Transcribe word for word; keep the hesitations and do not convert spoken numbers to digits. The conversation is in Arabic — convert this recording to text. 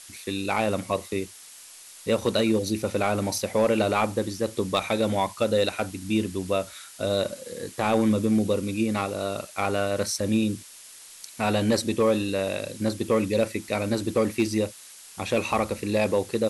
في العالم حرفيا، ياخد اي وظيفه في العالم. اصل حوار الالعاب ده بالذات تبقى حاجه معقده الى حد كبير، بيبقى آه، تعاون ما بين مبرمجين على على رسامين، على الناس بتوع ال- الناس بتوع الجرافيك، على الناس بتوع الفيزياء عشان الحركه في اللعبه وكده.